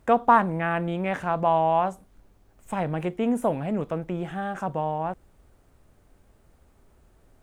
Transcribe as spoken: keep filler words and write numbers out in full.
ก็ปั่นงานนี้ไงคะบอสฝ่ายมาร์เก็ตติ้งส่งให้หนูตอนตีห้าค่ะบอส